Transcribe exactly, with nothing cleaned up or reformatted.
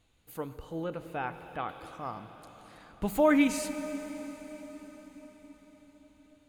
from PolitiFact dot com. Before he... Sp-